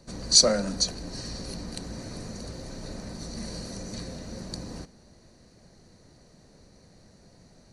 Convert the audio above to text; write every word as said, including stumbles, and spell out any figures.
Silence.